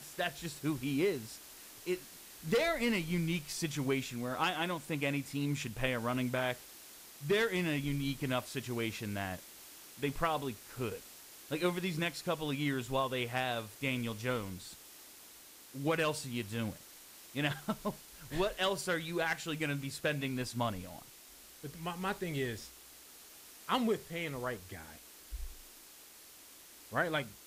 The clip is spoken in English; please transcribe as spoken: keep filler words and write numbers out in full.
that's just who he is. It they're in a unique situation where I, I don't think any team should pay a running back. They're in a unique enough situation that they probably could. Like, over these next couple of years while they have Daniel Jones, what else are you doing? You know? What else are you actually going to be spending this money on? But my, my thing is, I'm with paying the right guy. Right? Like,